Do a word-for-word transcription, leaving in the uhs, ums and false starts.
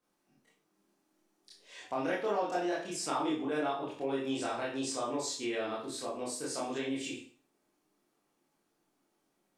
Pan rektor dal tady taky s námi bude na odpolední zahradní slavnosti a na tu slavnost se samozřejmě všichni